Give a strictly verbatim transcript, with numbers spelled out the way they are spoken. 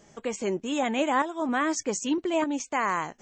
Lo que sentían era algo más que simple amistad.